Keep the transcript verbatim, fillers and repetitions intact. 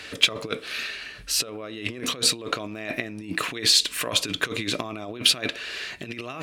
chocolate. So uh, yeah, you can get a closer look on that and the Quest frosted cookies on our website. And the last